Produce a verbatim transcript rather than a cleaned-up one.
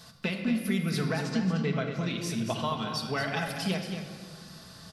Bankman-Fried was arrested Monday by police in the Bahamas, where F T X...